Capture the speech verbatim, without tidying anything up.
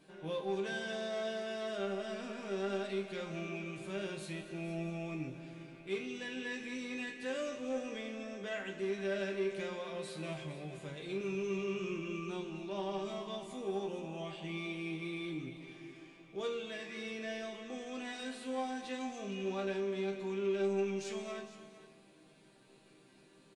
وأولئك هم الفاسقون إلا الذين تابوا من بعد ذلك وأصلحوا فإن الله غفور رحيم والذين يرمون أزواجهم ولم يكن لهم شهداء